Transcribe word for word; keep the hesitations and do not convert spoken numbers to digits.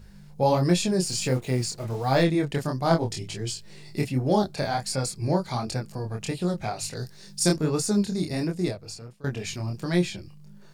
While our mission is to showcase a variety of different Bible teachers, if you want to access more content from a particular pastor, simply listen to the end of the episode for additional information.